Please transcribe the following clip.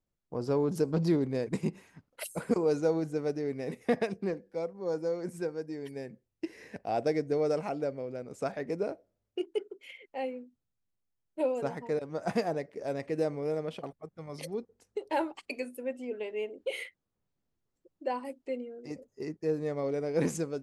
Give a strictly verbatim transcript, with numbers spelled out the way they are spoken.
وازود زبادي يوناني. وازود زبادي يوناني. للكرب وازود زبادي يوناني. اعتقد هو ده الحل يا مولانا، صح كده؟ ايوه، هو ده صح حل. كده ما- انا ك- انا كده يا مولانا ماشي على الخط مظبوط. اهم حاجه الزبادي واليوناني. ضحكتني ايه والله. إيه تاني يا مولانا غير الزبادي